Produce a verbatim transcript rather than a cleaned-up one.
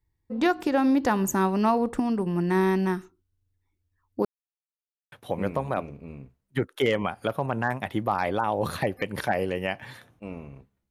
ddyo kilomita musanvu n'obutundu munaana ผมจะต้องแบบหยุดเกมอ่ะแล้วก็มานั่งอธิบายเล่าใครเป็นใครอะไรเงี้ยอืม